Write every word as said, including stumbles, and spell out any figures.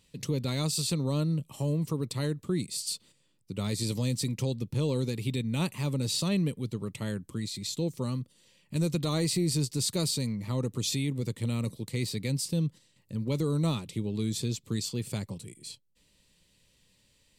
to a diocesan-run home for retired priests. The Diocese of Lansing told the Pillar that he did not have an assignment with the retired priest he stole from, and that the diocese is discussing how to proceed with a canonical case against him and whether or not he will lose his priestly faculties.